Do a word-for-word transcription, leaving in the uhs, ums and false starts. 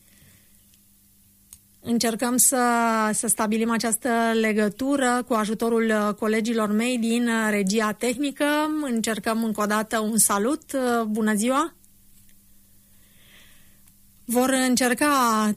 Încercăm să, să stabilim această legătură cu ajutorul colegilor mei din regia tehnică. Încercăm încă o dată un salut. Bună ziua! Vor încerca